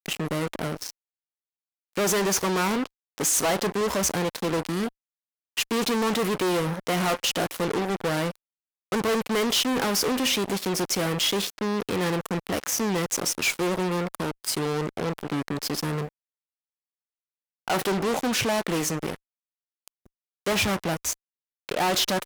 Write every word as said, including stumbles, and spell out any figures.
Welt aus. Version des Romans, das zweite Buch aus einer Trilogie, spielt in Montevideo, der Hauptstadt von Uruguay, und bringt Menschen aus unterschiedlichen sozialen Schichten in einem komplexen Netz aus Verschwörungen, Korruption und Lügen zusammen. Auf dem Buchumschlag lesen wir: Der Schauplatz, die Altstadt